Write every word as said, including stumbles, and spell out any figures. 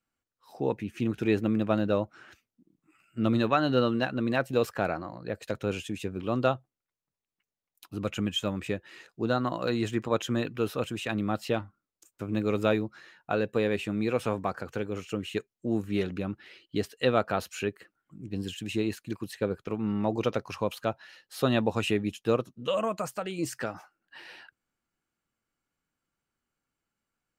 chłopi, film, który jest nominowany do nominowany do nominacji do Oscara. No, jak tak to rzeczywiście wygląda. Zobaczymy, czy to wam się uda. No, jeżeli popatrzymy, to jest oczywiście animacja pewnego rodzaju, ale pojawia się Mirosław Baka, którego rzeczywiście uwielbiam. Jest Ewa Kasprzyk, więc rzeczywiście jest kilku ciekawych, Małgorzata Koszłowska, Sonia Bohosiewicz, Dor- Dorota Stalińska.